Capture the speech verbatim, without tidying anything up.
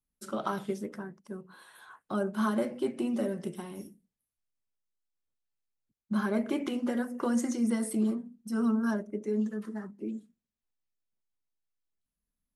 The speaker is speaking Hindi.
उसको आखिर से काटते हो। और भारत के तीन तरफ दिखाए हैं। भारत के तीन तरफ कौन सी चीज ऐसी है जो हमें भारत के तीन तरफ दिखाती है?